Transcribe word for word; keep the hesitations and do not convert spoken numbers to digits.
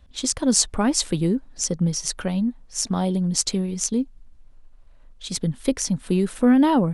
"She's got a surprise for you," said Missus Crane, smiling mysteriously. "She's been fixing for you for an hour."